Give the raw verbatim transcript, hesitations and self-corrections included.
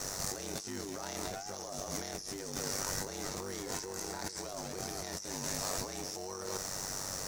Lane two, Ryan Petrella of Mansfield. Lane three, Jordan Maxwell, Whitney Hanson. Lane four,